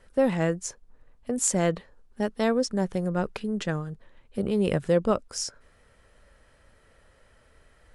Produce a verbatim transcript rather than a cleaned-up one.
their heads and said that there was nothing about King John in any of their books.